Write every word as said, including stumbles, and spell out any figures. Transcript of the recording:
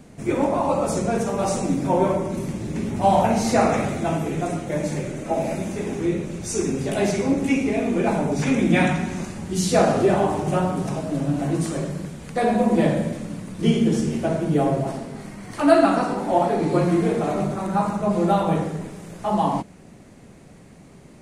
有冇把握到神在长达圣灵靠用？哦，安尼下来，咱给咱干脆，哦，你这个会试一下，但是讲你今日为了好些物件，你下来了后，咱有好慢慢来揣。但是讲起，你就是会当必要的。啊，咱哪个哦，这个关键要大家看看，咱无哪会，啊嘛。